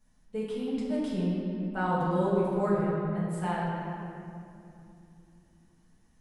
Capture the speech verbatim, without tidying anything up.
They came to the king, bowed low before him, and said,